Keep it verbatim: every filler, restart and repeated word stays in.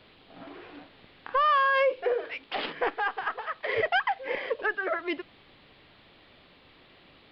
Hi! That didn't hurt me.